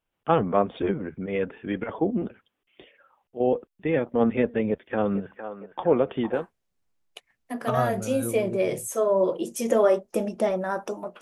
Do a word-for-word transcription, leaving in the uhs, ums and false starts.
armbandsur med vibrationer. Och det är att man helt enkelt kan, kan kolla tiden. だから人生でそう一度は行ってみたいなと思って